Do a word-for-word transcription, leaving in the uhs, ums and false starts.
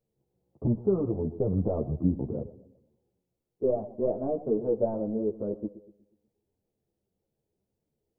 Conservatively, seven thousand people dead. Yeah, yeah, and I actually heard that on the news, right?